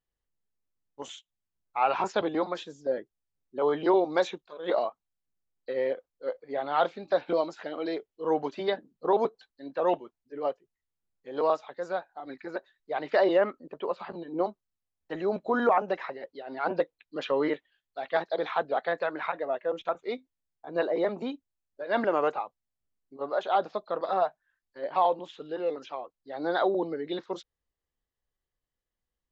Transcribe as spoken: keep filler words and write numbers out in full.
بص، على حسب اليوم ماشي ازاي. لو اليوم ماشي بطريقه آه، آه، يعني عارف انت اللي هو مثلا نقول ايه، روبوتيه، روبوت، انت روبوت دلوقتي، اللي هو اصحى كذا اعمل كذا. يعني في ايام انت بتبقى صاحي من النوم، اليوم كله عندك حاجات، يعني عندك مشاوير، بعد كده هتقابل حد، بعد كده تعمل حاجه، بعد كده مش عارف ايه. انا الايام دي بنام لما بتعب، ما ببقاش قاعد افكر بقى آه، هقعد نص الليل ولا مش هقعد. يعني انا اول ما بيجي لي فرصه